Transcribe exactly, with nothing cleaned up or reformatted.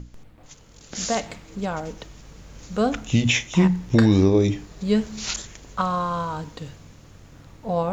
Backyard. B. Птички пудовой. Yard. Or